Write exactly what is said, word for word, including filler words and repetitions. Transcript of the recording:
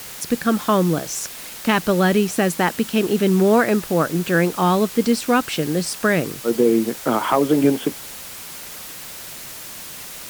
become homeless. Cappelletti says that became even more important during all of the disruption this spring. Are they uh, housing insecure?